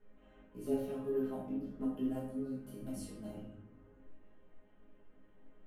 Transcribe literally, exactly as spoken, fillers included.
Les affaires relevant uniquement de l'indignité nationale.